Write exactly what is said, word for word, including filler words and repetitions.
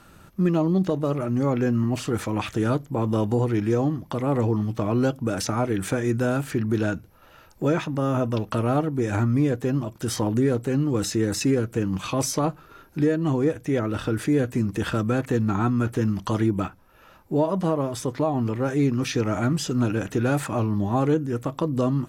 من المنتظر أن يعلن مصرف الاحتياط بعد ظهر اليوم قراره المتعلق بأسعار الفائدة في البلاد، ويحظى هذا القرار بأهمية اقتصادية وسياسية خاصة لأنه يأتي على خلفية انتخابات عامة قريبة. وأظهر استطلاع للرأي نشر أمس أن الائتلاف المعارض يتقدم